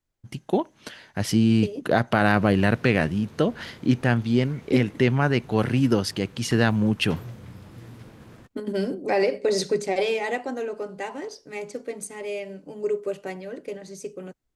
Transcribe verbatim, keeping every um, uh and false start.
romántico, así Sí. ah, para bailar pegadito, y también el tema de corridos, que aquí se da mucho. Ujú, vale, pues escucharé. Ahora cuando lo contabas, me ha hecho pensar en un grupo español que no sé si conoces.